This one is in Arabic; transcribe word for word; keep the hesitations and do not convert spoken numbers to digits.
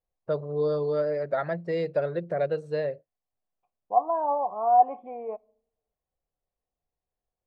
طب وعملت ايه؟ اتغلبت على ده ازاي؟ والله هو قالت لي